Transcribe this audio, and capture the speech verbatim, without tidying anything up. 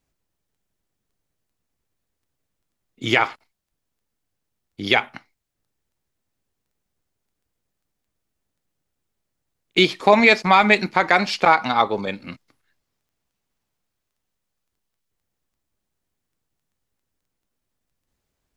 Ja, ja. Ich komme jetzt mal mit ein paar ganz starken Argumenten.